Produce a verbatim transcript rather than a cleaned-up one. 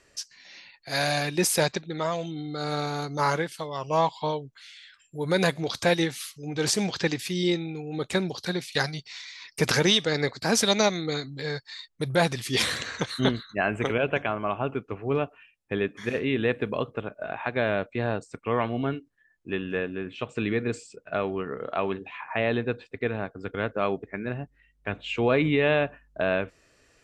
آه لسه هتبني معاهم آه معرفة وعلاقة و- ومنهج مختلف ومدرسين مختلفين ومكان مختلف يعني. كانت غريبة، أنا كنت حاسس إن أنا م- م- متبهدل فيها. امم يعني ذكرياتك عن مرحله الطفوله في الابتدائي اللي هي بتبقى اكتر حاجه فيها استقرار عموما لل- للشخص اللي بيدرس، او او الحياه اللي انت بتفتكرها كذكريات او بتحن لها، كانت شويه